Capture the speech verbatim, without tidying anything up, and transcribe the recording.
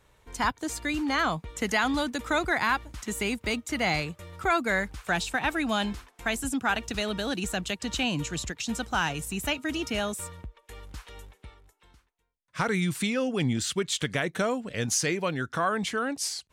Tap the screen now to download the Kroger app to save big today. Kroger, fresh for everyone. Prices and product availability subject to change. Restrictions apply. See site for details. How do you feel when you switch to Geico and save on your car insurance?